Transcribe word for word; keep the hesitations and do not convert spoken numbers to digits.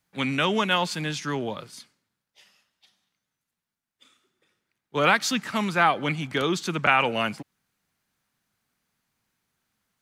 when no one else in Israel was? Well, it actually comes out when he goes to the battle lines.